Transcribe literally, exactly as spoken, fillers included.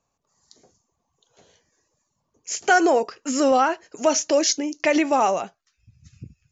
станок зла восточный калевала